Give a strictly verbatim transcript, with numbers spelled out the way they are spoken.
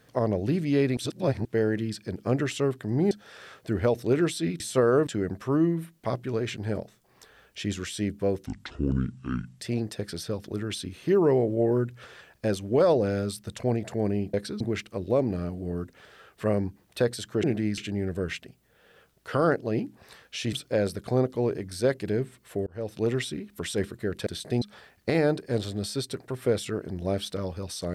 on alleviating disparities in underserved communities through health literacy, serve to improve population health. She's received both the twenty eighteen Texas Health Literacy Hero Award as well as the twenty twenty Texas Distinguished Alumni Award from Texas Christian University. Currently, she's as the clinical executive for health literacy for Safer Care Texas and as an assistant professor in lifestyle health science.